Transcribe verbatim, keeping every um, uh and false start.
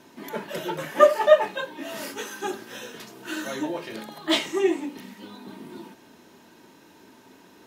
Are you watching it?